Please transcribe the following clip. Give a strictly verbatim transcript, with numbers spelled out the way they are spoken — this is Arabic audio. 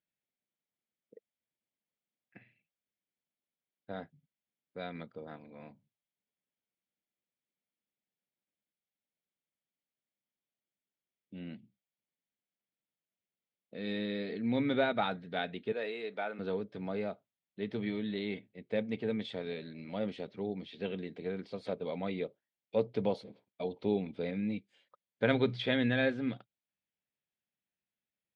ها، فاهمك فاهمك آه. إمم. آآ المهم بقى بعد بعد كده إيه، بعد ما زوّدت المَيّة لقيته بيقول لي إيه: "أنت يا ابني كده مش ه المَيّة مش هتروب مش هتغلي، أنت كده الصلصة هتبقى مَيّة، حُط بصل أو توم." فاهمني؟ فأنا ما كنتش فاهم إن أنا لازم